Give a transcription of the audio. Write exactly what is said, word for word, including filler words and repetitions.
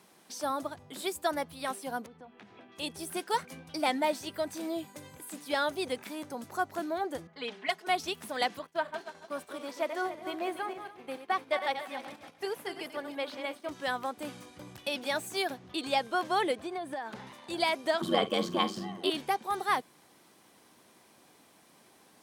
Chambre, juste en appuyant sur un bouton. Et tu sais quoi? La magie continue. Si tu as envie de créer ton propre monde, les blocs magiques sont là pour toi. Construis des châteaux, des maisons, des parcs d'attractions, tout ce que ton imagination peut inventer. Et bien sûr, il y a Bobo le dinosaure. Il adore jouer à cache-cache et il t'apprendra à